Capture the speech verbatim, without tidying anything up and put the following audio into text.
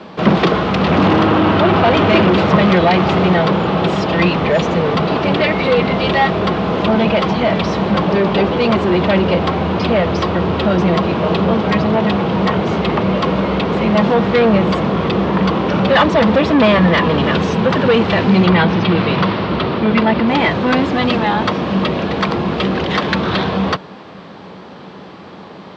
What a funny thing to spend your life sitting on the street dressed in... Do you think they're paid to do that? Well, they get tips. Their, their thing is that they try to get tips for posing with people. Oh, there's another Mickey Mouse. See, that whole thing is... I'm sorry, but there's a man in that Minnie Mouse. Look at the way that Minnie Mouse is moving. Moving like a man. Where is Minnie Mouse?